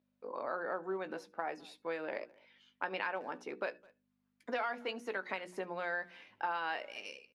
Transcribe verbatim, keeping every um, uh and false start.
or, or ruin the surprise or spoiler it. I mean, I don't want to, but there are things that are kind of similar. Uh,